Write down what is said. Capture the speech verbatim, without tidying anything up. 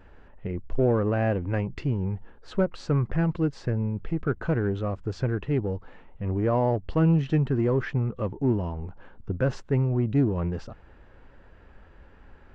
A poor lad of nineteen swept some pamphlets and paper cutters off the center table, and we all plunged into the ocean of oolong, the best thing we do on this island.